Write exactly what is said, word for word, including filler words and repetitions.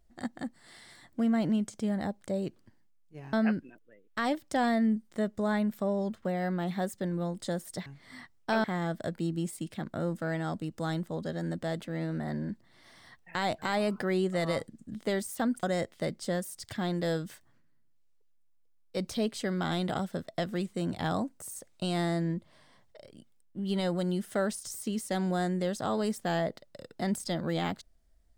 We might need to do an update. Yeah, um, definitely. I've done the blindfold where my husband will just uh, have a B B C come over and I'll be blindfolded in the bedroom. And I I agree that it there's something about it that just kind of, it takes your mind off of everything else. And, you know, when you first see someone, there's always that instant reaction.